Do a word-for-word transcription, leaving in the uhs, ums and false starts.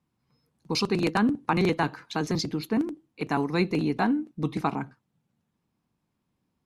Gozotegietan panelletak saltzen zituzten eta urdaitegietan butifarrak.